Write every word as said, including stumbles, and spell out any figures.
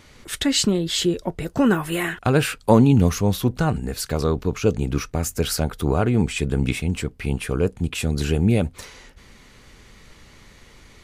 Wcześniejsi opiekunowie. Ależ oni noszą sutanny, wskazał poprzedni duszpasterz sanktuarium, siedemdziesięciopięcioletni ksiądz Rzemier.